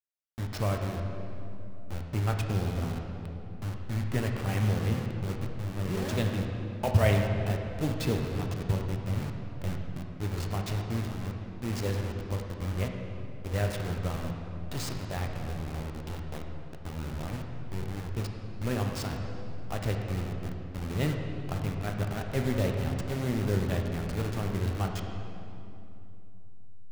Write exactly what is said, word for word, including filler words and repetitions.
You try to be much more, you're going to claim more in. You're going to be operating at full tilt much of the point we can, and with as much enthusiasm as possible you can get, without sort of um, just sitting back and then just me, I'm the same. I take the in. I think every day counts. Every every day counts. You've got to try and get as much